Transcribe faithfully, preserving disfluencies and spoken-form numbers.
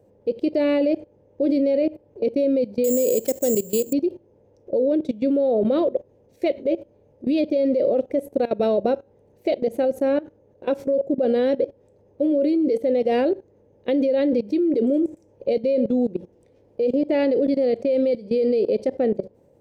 e kitale ujunere e temedde jeenayi e capanɗe jeeɗiɗi o wonti jumowo mawɗo feɗɗe wiyetende orchestra Baobab feɗɗe salsa afro kubanaɓe umurinde Sénégal andirande jimde mum e ɗen duuɓi e hitande ujunere temedde jeenayi e capanɗe